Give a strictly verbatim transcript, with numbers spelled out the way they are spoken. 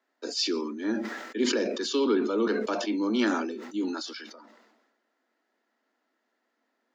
riflette solo il valore patrimoniale di una società.